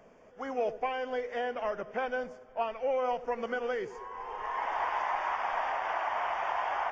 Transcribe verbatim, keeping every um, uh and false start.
we will finally end our dependence on oil from the Middle East.